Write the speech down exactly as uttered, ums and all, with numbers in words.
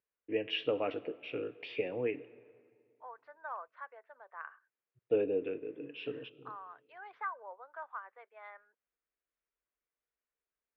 这边吃的话是是甜味的。哦，真的哦，差别这么大。对对对对对，是的，是的。嗯，因为像我温哥华这边。